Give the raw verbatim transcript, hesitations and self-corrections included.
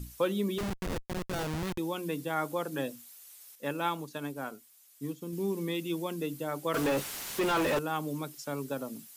kon yimɓe yimɓe Sénégal meeɗi wonde jaagorɗe e laamu Sénégal Youssou Ndour meeɗi wonde jaagorɗe final e laamu Macky Sall gadano